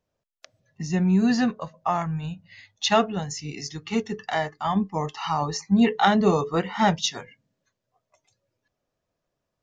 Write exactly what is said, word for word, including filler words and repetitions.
The Museum of Army Chaplaincy is located at Amport House near Andover, Hampshire.